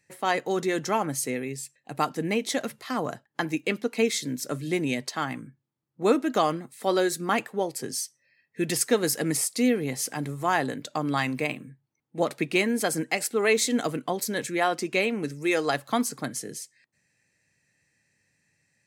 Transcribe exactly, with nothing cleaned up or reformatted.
sci-fi audio drama series about the nature of power and the implications of linear time. Woebegone follows Mike Walters, who discovers a mysterious and violent online game. What begins as an exploration of an alternate reality game with real-life consequences